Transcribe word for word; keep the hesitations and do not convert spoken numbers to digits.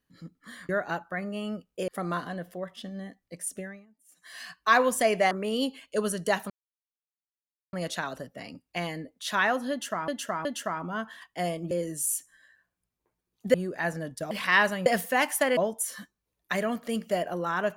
Your upbringing, it, from my unfortunate experience, I will say that for me, it was a definitely a childhood thing, and childhood trauma, trauma, trauma, and is that you as an adult it has on the effects that it, I don't think that a lot of